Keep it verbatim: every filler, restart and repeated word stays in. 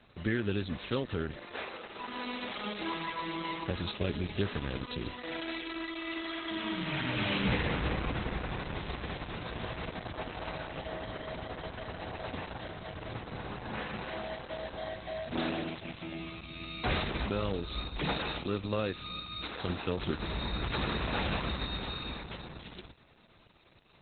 Beer that isn't filtered has a slightly different attitude. Bell's. Live life unfiltered.